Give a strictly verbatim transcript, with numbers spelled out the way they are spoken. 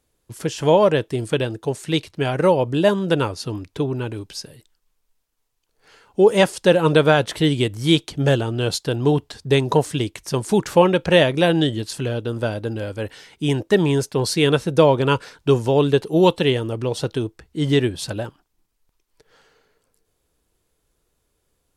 försvaret inför den konflikt med arabländerna som tornade upp sig. Och efter andra världskriget gick Mellanöstern mot den konflikt som fortfarande präglar nyhetsflöden världen över, inte minst de senaste dagarna då våldet återigen har blossat upp i Jerusalem.